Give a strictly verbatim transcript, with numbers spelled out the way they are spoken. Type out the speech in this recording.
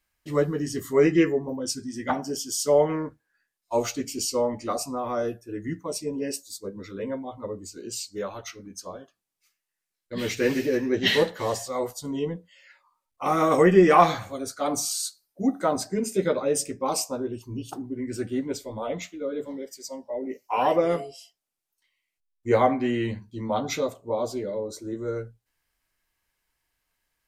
Ich wollte mir diese Folge, wo man mal so diese ganze Saison, Aufstiegssaison, Klassenerhalt, Revue passieren lässt, das wollten wir schon länger machen, aber wie so ist, wer hat schon die Zeit? Wir haben ja ständig irgendwelche Podcasts aufzunehmen. Äh, heute, ja, war das ganz gut, ganz günstig, hat alles gepasst. Natürlich nicht unbedingt das Ergebnis vom Heimspiel heute vom F C Sankt Pauli, aber wir haben die, die Mannschaft quasi aus Lever